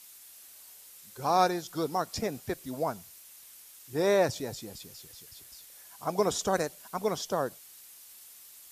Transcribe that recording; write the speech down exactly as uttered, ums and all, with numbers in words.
God is good. Mark ten fifty-one. Yes, yes, yes, yes, yes, yes, yes. I'm going to start at, I'm going to start